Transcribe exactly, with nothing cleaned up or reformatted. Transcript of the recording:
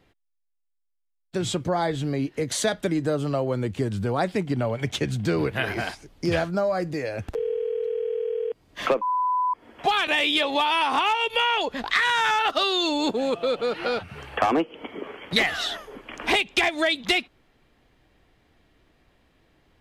To surprise me, except that he doesn't know when the kids do. I think you know when the kids do, at least. You have no idea. What are you, a homo? Ow! Tommy? Yes. Hickory dick.